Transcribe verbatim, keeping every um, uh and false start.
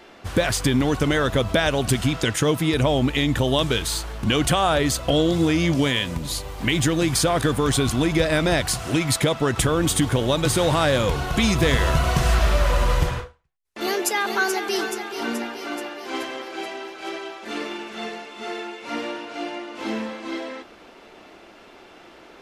Best in North America battled to keep the trophy at home in Columbus. No ties, only wins. Major League Soccer versus Liga M X. Leagues Cup returns to Columbus, Ohio. Be there. Young Chop on the beat.